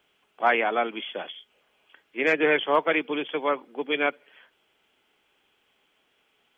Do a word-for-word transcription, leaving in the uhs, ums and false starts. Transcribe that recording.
भाई हालाल विश्वास, जिन्हें जो है सहकारी पुलिस सुपर गोपीनाथ